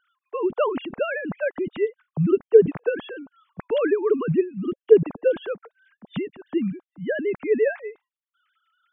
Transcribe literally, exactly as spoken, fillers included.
बहुतांश गाण्यांसाठीचे नृत्य दिग्दर्शन बॉलिवूडमधील नृत्य दिग्दर्शक जीत सिंग यांनी केले आहे.